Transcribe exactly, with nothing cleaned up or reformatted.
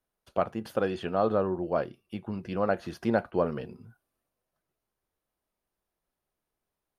partits tradicionals a l'Uruguai i continuen existint actualment.